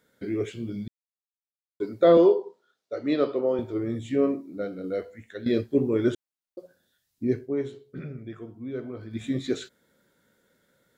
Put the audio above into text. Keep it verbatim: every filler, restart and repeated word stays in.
derivación del sentado, también ha tomado intervención la, la, la Fiscalía en turno de la y después de concluir algunas diligencias